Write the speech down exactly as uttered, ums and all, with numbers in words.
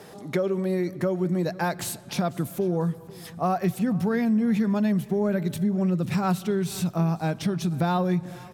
Go to me. Go with me to Acts chapter four. Uh, if you're brand new here, my name's Boyd. I get to be one of the pastors uh, at Church of the Valley.